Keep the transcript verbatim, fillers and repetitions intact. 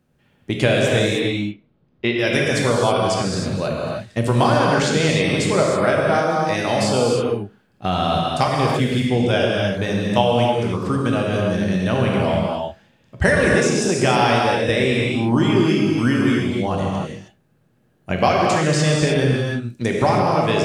because they, it, I think that's where a lot of this comes into play. And from my understanding, at least what I've read about it, and also uh, talking to a few people that have been following the recruitment of him and, and knowing it all, apparently this is the guy that they really, really wanted. Like Bobby Petrino, Sam Pittman, they brought him on a visit.